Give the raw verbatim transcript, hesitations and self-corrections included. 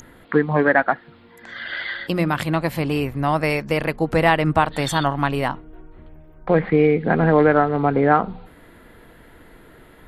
pudimos volver a casa. Y me imagino que feliz, ¿no?, de, de recuperar en parte esa normalidad. Pues sí, ganas de volver a la normalidad.